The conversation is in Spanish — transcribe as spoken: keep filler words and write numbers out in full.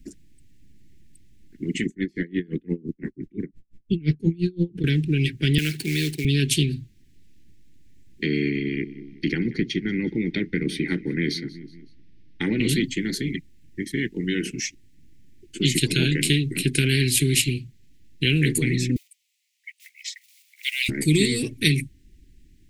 mucha influencia ahí de, otro, de otra cultura. ¿Y no has comido, por ejemplo, en España no has comido comida china? Eh, digamos que China no como tal, pero sí japonesa. Ah, bueno, ¿sí? sí, China sí. Sí, sí, he comido el sushi. sushi ¿Y qué tal, qué, no, ¿qué tal es el sushi? Yo no lo he comido. El crudo, el